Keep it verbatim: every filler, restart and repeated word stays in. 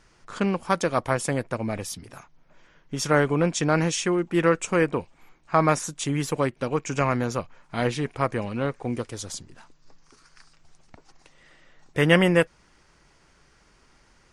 큰 화재가 발생했다고 말했습니다. 이스라엘군은 지난해 십일월 초에도 하마스 지휘소가 있다고 주장하면서 알시파 병원을 공격했었습니다. 베냐민 네